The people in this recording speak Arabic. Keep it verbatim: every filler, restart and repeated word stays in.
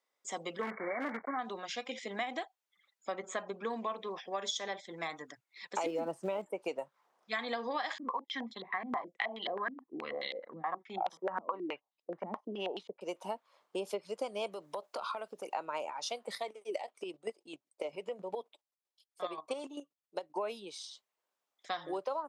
تسبب لهم كده، لما بيكون عندهم مشاكل في المعدة فبتسبب لهم برضه حوار الشلل في المعدة ده. بس أيوه أنا سمعت كده. يعني لو هو آخر option في الحياة لأ اسألي الأول و واعرفي. أصل هاقول لك أنتِ عارفة هي إيه فكرتها؟ هي فكرتها إن هي بتبطئ حركة الأمعاء عشان تخلّي الأكل يتب يتهضم ببطء، آه. فبالتالي ما تجوعيش. فاهمة. وطبعًا